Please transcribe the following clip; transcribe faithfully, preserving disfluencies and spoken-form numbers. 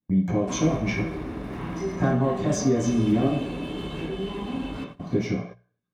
این پادشاه میشد. تنها کسی از این میان تخت شاه